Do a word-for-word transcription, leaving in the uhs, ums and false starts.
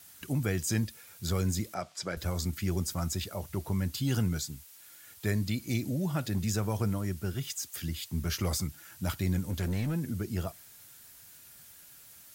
Umwelt sind, sollen sie ab zweitausendvierundzwanzig auch dokumentieren müssen. Denn die E U hat in dieser Woche neue Berichtspflichten beschlossen, nach denen Unternehmen über ihre